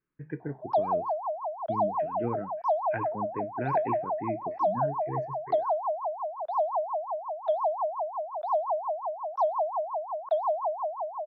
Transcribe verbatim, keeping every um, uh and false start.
triste preocupados, y muchos lloran al contemplar el fatídico final que les espera.